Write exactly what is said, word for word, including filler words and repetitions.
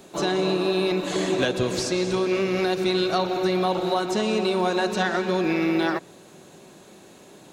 لتفسدن في الأرض مرتين ولتعلن